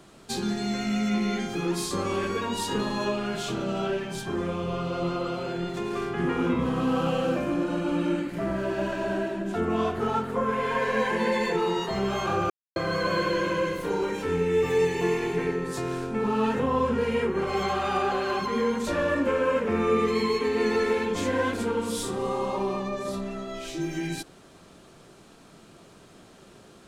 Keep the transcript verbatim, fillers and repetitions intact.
See, the silent star shines bright. Your mother can't rock a cradle cry for kings, but only wrap you tenderly in gentle songs. She's